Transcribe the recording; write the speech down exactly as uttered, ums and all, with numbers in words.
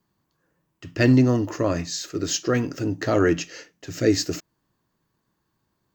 depending on Christ for the strength and courage to face the